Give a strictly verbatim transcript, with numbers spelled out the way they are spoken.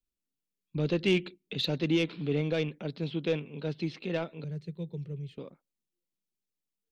Batetik, esateriek beren gain hartzen zuten gazte hizkera garatzeko konpromisoa.